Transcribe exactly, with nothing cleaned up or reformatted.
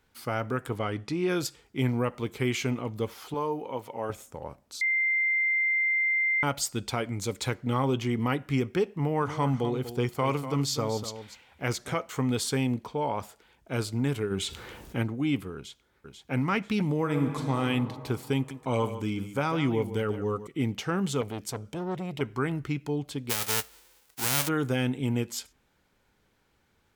fabric of ideas in replication of the flow of our thoughts. Perhaps the titans of technology might be a bit more, more humble, humble if they thought, they of, thought themselves of themselves as cut from the same cloth as knitters and weavers, and might be more inclined to think of the value of their work in terms of its ability to bring people together rather than in its